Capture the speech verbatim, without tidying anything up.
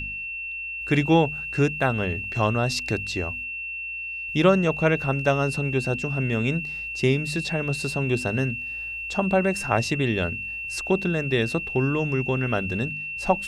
그리고 그 땅을 변화시켰지요. 이런 역할을 감당한 선교사 중 한 명인 제임스 찰머스 선교사는 천팔백사십일 년 스코틀랜드에서 돌로 물건을 만드는 석수